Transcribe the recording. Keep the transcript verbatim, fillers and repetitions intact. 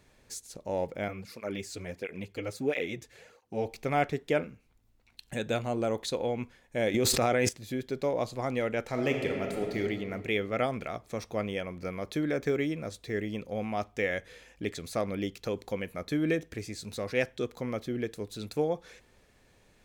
av en journalist som heter Nicholas Wade. Och den här artikeln, den handlar också om just det här institutet då. Alltså vad han gör det är att han lägger de här två teorierna bredvid varandra. Först går han igenom den naturliga teorin, alltså teorin om att det liksom sannolikt har uppkommit naturligt, precis som SARS ett uppkom naturligt tvåtusentvå.